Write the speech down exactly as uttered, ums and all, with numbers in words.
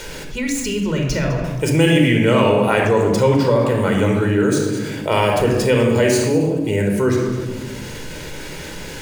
Here's Steve Lato. As many of you know, I drove a tow truck in my younger years uh, toward the tail end of high school, and the first